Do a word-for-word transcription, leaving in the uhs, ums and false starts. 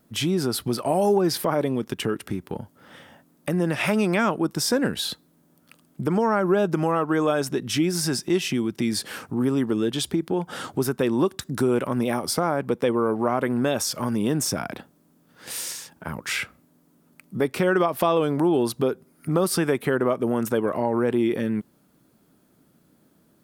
Jesus was always fighting with the church people and then hanging out with the sinners. The more I read, the more I realized that Jesus' issue with these really religious people was that they looked good on the outside, but they were a rotting mess on the inside. Ouch. They cared about following rules, but mostly they cared about the ones they were already and